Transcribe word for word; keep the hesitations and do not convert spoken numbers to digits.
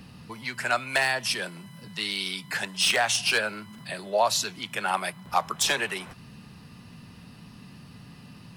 You can imagine the congestion and loss of economic opportunity